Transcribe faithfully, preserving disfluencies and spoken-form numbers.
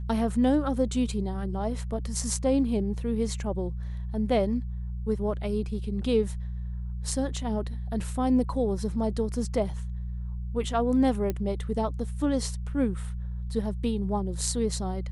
I have no other duty now in life but to sustain him through his trouble, and then, with what aid he can give, search out and find the cause of my daughter's death, which I will never admit without the fullest proof to have been one of suicide.